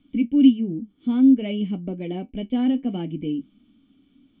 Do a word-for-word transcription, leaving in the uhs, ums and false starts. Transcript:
ತ್ರಿಪುರಿಯು ಹಾಂಗ್ರೈ ಹಬ್ಬಗಳ ಪ್ರಚಾರಕವಾಗಿದೆ.